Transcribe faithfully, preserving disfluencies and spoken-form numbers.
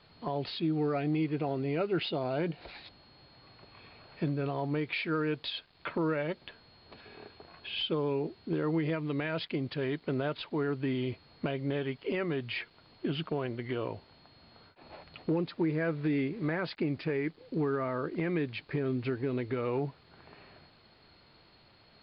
I'll see where I need it on the other side, and then I'll make sure it's correct. So there we have the masking tape, and that's where the magnetic image is going to go. Once we have the masking tape where our image pins are going to go,